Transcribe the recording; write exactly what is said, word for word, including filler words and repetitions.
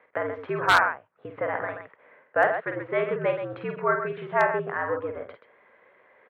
That is too high, he said at length, but for the sake of making two poor creatures happy, I will give it.